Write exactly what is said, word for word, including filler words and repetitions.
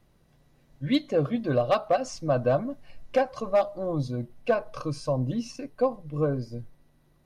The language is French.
huit rue de la Rapace Madame, quatre-vingt-onze, quatre cent dix, Corbreuse